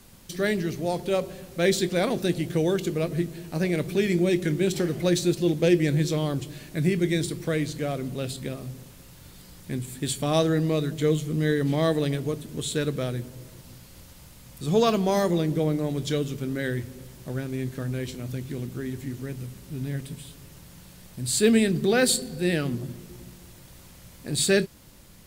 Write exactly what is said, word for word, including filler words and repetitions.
Strangers walked up, basically, I don't think he coerced her, but he, I think in a pleading way convinced her to place this little baby in his arms, and he begins to praise God and bless God. And his father and mother, Joseph and Mary, are marveling at what was said about him. There's a whole lot of marveling going on with Joseph and Mary around the incarnation. I think you'll agree if you've read the, the narratives. And Simeon blessed them and said,